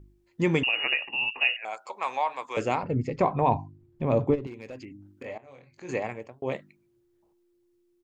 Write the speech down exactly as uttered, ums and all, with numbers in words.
Như mình bảo với món này là cốc nào ngon mà vừa giá thì mình sẽ chọn, đúng không? Nhưng mà ở quê thì người ta chỉ rẻ thôi, cứ rẻ là người ta mua ấy.